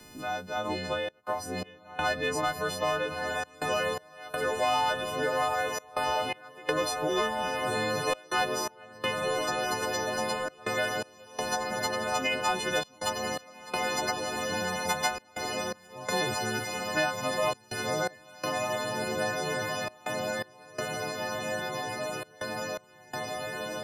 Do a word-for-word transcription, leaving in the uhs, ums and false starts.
Mad that I don't play it across the I did when I first started. But after a while I just realized I mean, I think it looks cool. I just I mean I'm sure that's